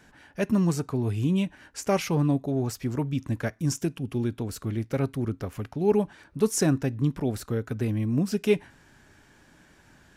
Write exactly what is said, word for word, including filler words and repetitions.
етномузикологині, старшого наукового співробітника Інституту литовської літератури та фольклору, доцента Дніпровської академії музики,